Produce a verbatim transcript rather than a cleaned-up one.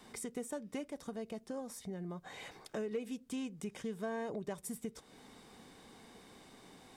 C'était ça dès quatre-vingt-quatorze, finalement. Euh, l'invité d'écrivains ou d'artistes étrangers